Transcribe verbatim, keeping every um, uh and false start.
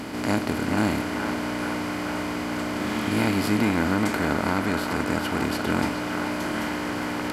active at night. Yeah, he's eating a hermit crab. Obviously, that's what he's doing.